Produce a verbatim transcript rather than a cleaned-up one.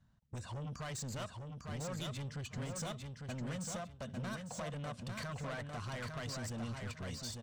With home prices up, home prices mortgage up, interest rates up, interest and rents up, but not quite enough to counteract the higher prices and interest rates.